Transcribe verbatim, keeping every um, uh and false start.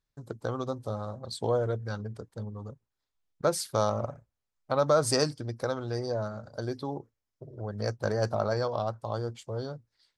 انت بتعمله ده انت صغير يا ابني على اللي انت بتعمله ده. بس ف انا بقى زعلت من الكلام اللي هي قالته، وان هي اتريقت عليا وقعدت اعيط شويه.